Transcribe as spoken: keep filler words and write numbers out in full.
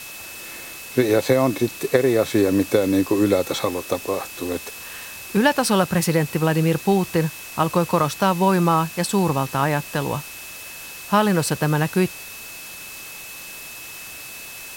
Ja se on sitten eri asia, mitä niin kuin ylätasolla tapahtuu. Että ylätasolla presidentti Vladimir Putin alkoi korostaa voimaa ja suurvalta-ajattelua. Hallinnossa tämä näkyi